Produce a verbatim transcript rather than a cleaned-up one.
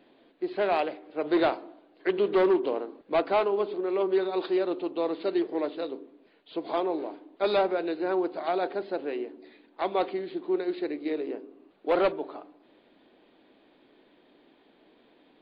isaga leh rabbiga cidu doonu dooran ma kaanu wasqna lahum yaga al-khiyaratu doorashadii xulashadu subhanallah allah ba nazahan wa ta'ala ka sareeya amma kii yushkuna u sharigeelayaan wa rabbuka